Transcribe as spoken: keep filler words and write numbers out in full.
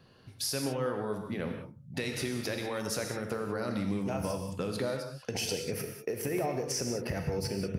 similar or, you know, day two to anywhere in the second or third round? Do you move That's above those guys? Interesting. If if they all get similar capital, it's going to